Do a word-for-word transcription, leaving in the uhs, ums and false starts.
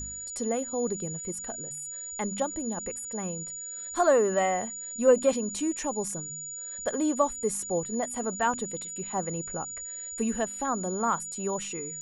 to lay hold again of his cutlass, and jumping up exclaimed, "Hullo there! You are getting too troublesome. But leave off this sport, and let's have a bout of it if you have any pluck, for you have found the last to your shoe."